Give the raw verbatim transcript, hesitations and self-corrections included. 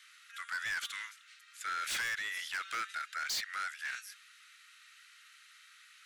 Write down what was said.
Το παιδί αυτό θα φέρει για πάντα τα σημάδια.